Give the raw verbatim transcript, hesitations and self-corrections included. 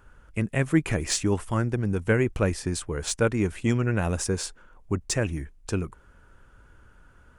In every case, you'll find them in the very places where a study of human analysis would tell you to look.